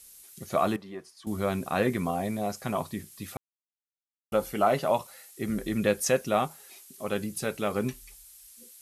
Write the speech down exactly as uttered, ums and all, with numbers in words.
für alle, die jetzt zuhören, allgemein, ja, es kann auch die, die oder vielleicht auch eben, eben der Zettler oder die Zettlerin,